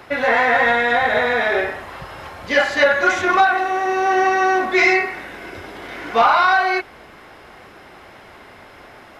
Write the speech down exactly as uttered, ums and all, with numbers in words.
जिससे दुश्मन भी